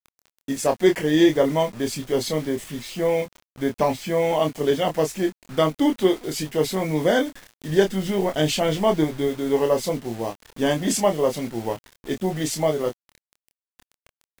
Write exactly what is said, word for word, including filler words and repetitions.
Et ça peut créer également des situations de friction, de tension entre les gens, parce que dans toute situation nouvelle, il y a toujours un changement de, de, de, de relation de pouvoir. Il y a un glissement de relation de pouvoir. Et tout glissement de la